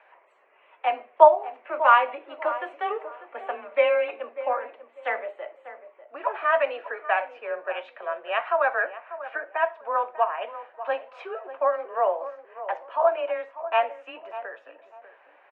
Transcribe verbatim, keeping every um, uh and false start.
And both provide the ecosystem with some very important services. We don't have any fruit bats here in British Columbia. However, fruit bats worldwide play two important roles as pollinators and seed dispersers.